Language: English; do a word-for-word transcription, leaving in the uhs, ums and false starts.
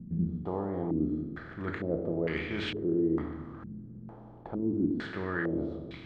the historian was looking at the way history tells its stories